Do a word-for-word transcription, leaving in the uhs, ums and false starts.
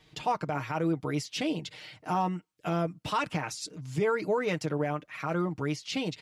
talk about how to embrace change. Um, um, podcasts very oriented around how to embrace change.